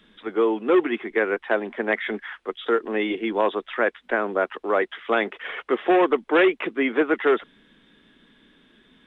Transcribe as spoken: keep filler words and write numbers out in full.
the goal. Nobody could get a telling connection, but certainly he was a threat down that right flank. Before the break, the visitors